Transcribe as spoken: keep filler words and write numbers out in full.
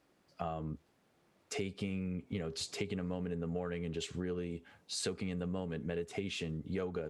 um, taking, you know, just taking a moment in the morning and just really soaking in the moment, meditation, yoga,